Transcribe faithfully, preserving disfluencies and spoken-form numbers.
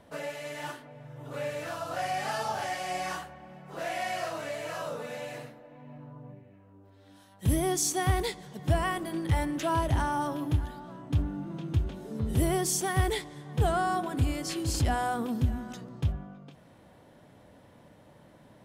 This land abandoned and dried out. This land no one hears you shout.